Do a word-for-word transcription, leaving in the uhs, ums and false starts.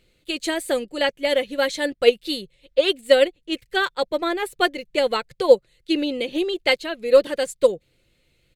पालिकेच्या संकुलातल्या रहिवाशांपैकी एक जण इतका अपमानास्पदरीत्या वागतो की मी नेहमी त्याच्या विरोधात असतो.